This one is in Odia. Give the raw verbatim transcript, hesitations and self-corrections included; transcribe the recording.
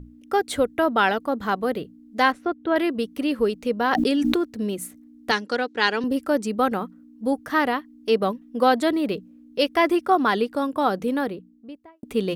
ଏକ ଛୋଟ ବାଳକ ଭାବରେ ଦାସତ୍ୱରେ ବିକ୍ରି ହୋଇଥିବା ଇଲତୁତ୍‌ମିଶ୍ ତାଙ୍କର ପ୍ରାରମ୍ଭିକ ଜୀବନ ବୁଖାରା ଏବଂ ଗଜନୀରେ ଏକାଧିକ ମାଲିକଙ୍କ ଅଧୀନରେ ବିତାଇଥିଲେ ।